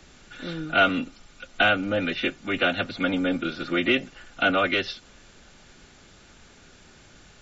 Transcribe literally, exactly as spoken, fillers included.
mm. um, our membership, we don't have as many members as we did, and I guess